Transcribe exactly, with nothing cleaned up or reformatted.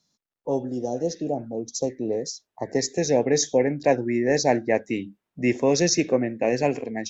Oblidades durant molts segles, aquestes obres foren traduïdes al llatí, difoses i comentades al Renaixement.